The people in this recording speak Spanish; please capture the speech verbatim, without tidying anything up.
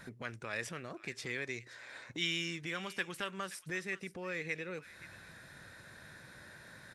En cuanto a eso, ¿no? Qué chévere. Y digamos, ¿te gusta más de ese tipo de género?